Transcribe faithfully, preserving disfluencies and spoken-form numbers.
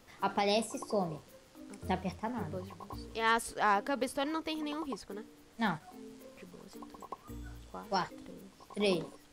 Aparece e some. Não apertar nada. E a, a Cobblestone não tem nenhum risco, né? Não. De boas, então. quatro, três.